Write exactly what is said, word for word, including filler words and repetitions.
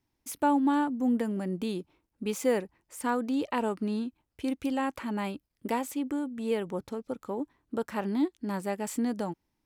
स्पाउमा बुंदोंमोन दि बिसोर साउदी आरबनि फिरफिला थानाय गासैबो बियेर बथलफोरखौ बोखारनो नाजागासिनो दं।